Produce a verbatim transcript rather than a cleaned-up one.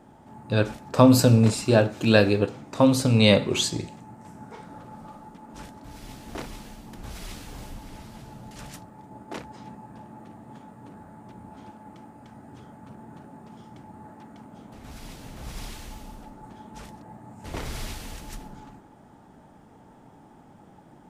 এবার থমসন নিছি, আর কি লাগে, এবার থমসন নিয়ে পড়ছি।